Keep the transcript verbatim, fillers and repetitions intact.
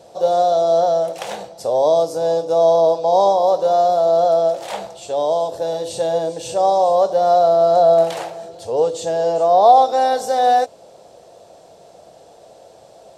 تازه داماده شاخ شمشاده تو چراغ زد